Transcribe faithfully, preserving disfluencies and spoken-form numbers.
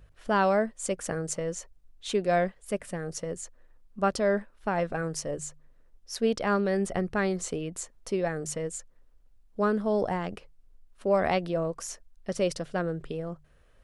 Flour, six ounces. Sugar, six ounces. Butter, five ounces. Sweet almonds and pine seeds, two ounces. One whole egg. Four egg yolks. A taste of lemon peel.